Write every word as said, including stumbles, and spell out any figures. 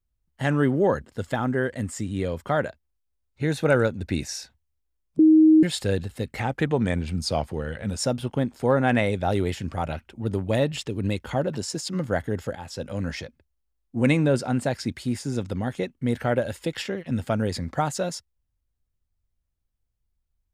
Henry Ward, the founder and C E O of Carta. Here's what I wrote in the piece. Understood that cap table management software and a subsequent four oh nine A valuation product were the wedge that would make Carta the system of record for asset ownership. Winning those unsexy pieces of the market made Carta a fixture in the fundraising process